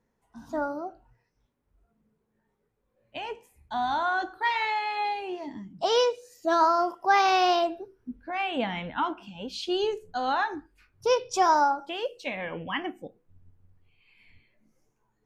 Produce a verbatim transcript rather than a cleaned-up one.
So it's a crayon. It's a crayon. Crayon. Okay, she's a teacher. Teacher. Wonderful.